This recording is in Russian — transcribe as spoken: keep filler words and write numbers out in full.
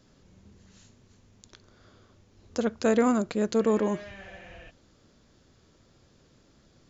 тракторенок я туруру